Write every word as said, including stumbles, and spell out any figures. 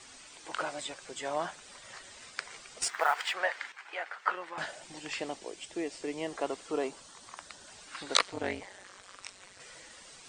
pokazać, jak to działa. Sprawdźmy, jak krowa może się napoić. Tu jest rynienka, do której, do której